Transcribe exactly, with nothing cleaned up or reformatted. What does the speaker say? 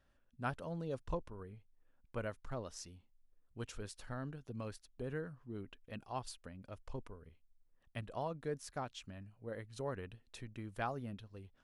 not only of popery, but of prelacy, which was termed the most bitter root and offspring of popery. And all good Scotchmen were exhorted to do valiantly